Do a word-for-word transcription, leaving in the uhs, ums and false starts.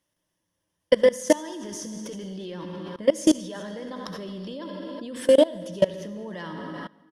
D ass-a i d ass n tlelli, d ass ideg aɣlan aqbayli yufrar-d gar tmura.